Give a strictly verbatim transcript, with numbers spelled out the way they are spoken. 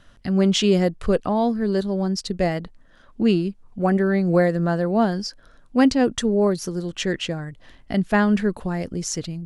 And when she had put all her little ones to bed, we, wondering where the mother was, went out towards the little churchyard, and found her quietly sitting